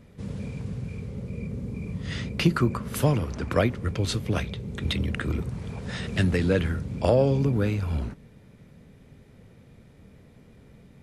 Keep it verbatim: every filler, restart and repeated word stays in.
Kikuk followed the bright ripples of light, continued Kulu, and they led her all the way home.